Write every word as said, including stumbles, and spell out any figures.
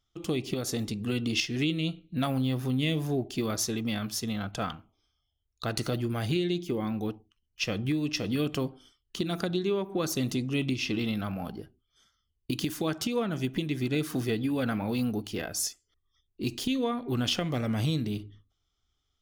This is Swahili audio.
joto ikiwa sentigredi ishirini na unyevunyevu ukiwa asilimia hamsini na tano. Katika juma hili kiwango cha juu cha joto kinakadiriwa kuwa sentigredi ishirini na moja, ikifuatiwa na vipindi virefu vya jua na mawingu kiasi. Ikiwa una shamba la mahindi,